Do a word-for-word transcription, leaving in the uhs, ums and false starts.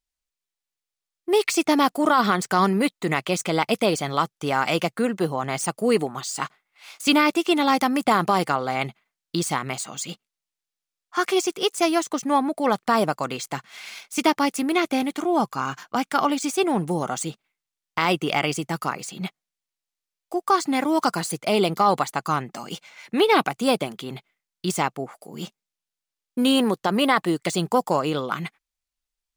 Miksi tämä kurahanska on myttynä keskellä eteisen lattiaa eikä kylpyhuoneessa kuivumassa? Sinä et ikinä laita mitään paikalleen, isä mesosi. Hakisit itse joskus nuo mukulat päiväkodista. Sitä paitsi minä teen nyt ruokaa, vaikka olisi sinun vuorosi. Äiti ärisi takaisin. Kukas ne ruokakassit eilen kaupasta kantoi? Minäpä tietenkin, isä puhkui. Niin, mutta minä pyykkäsin koko illan.